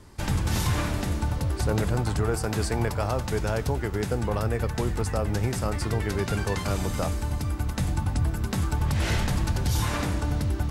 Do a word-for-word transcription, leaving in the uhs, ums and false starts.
संगठन से जुड़े संजय सिंह ने कहा, विधायकों के वेतन बढ़ाने का कोई प्रस्ताव नहीं, सांसदों के वेतन का उठाया मुद्दा।